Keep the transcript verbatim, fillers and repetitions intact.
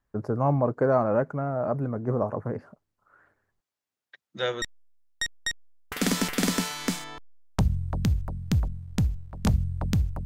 تنمر كده على ركنة قبل ما تجيب العربية. ده بس.